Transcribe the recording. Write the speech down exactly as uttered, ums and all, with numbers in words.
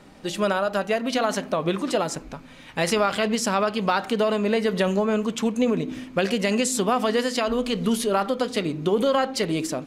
दुश्मन आ रहा तो हथियार भी चला सकता हो, बिल्कुल चला सकता। ऐसे वाक़यात भी सहाबा की बात के दौर में मिले जब जंगों में उनको छूट नहीं मिली, बल्कि जंगें सुबह फजर से चालू हो कि दूसरी रातों तक चली, दो दो रात चली एक साथ।